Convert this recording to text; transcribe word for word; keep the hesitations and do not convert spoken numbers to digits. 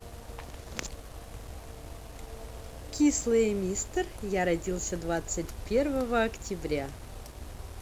кислое мистер я родился двадцать первого октября